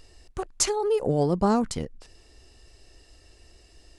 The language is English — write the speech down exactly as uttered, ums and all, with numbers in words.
But tell me all about it.